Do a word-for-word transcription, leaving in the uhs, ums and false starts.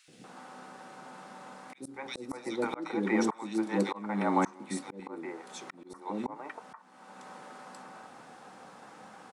Спасибо за ответ, я думаю, что здесь охраняемая слабее, чем слоны.